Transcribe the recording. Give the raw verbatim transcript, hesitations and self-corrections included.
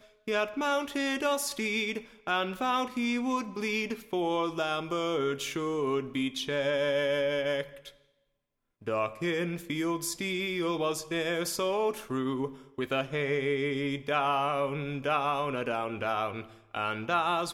He had mounted a steed, and vowed he would bleed, for Lambert should be checked. Dukinfield steel was ne'er so true, with a hey down, down, a down, down, and as